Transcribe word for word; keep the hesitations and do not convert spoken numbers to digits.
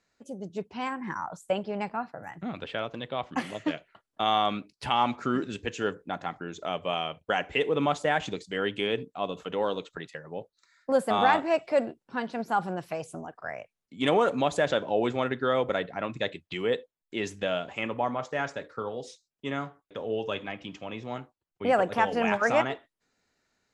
To the Japan house. Thank you, Nick Offerman. Oh, the shout out to Nick Offerman. Love that. Um, Tom Cruise. There's a picture of not Tom Cruise of uh, Brad Pitt with a mustache. He looks very good. Although the fedora looks pretty terrible. Listen, uh, Brad Pitt could punch himself in the face and look great. You know what mustache I've always wanted to grow, but I, I don't think I could do it. Is the handlebar mustache that curls? You know, the old like nineteen twenties one. Yeah, like, like Captain Morgan. On it.